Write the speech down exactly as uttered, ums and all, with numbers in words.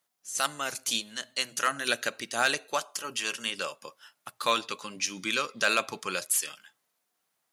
San Martín entrò nella capitale quattro giorni dopo, accolto con giubilo dalla popolazione.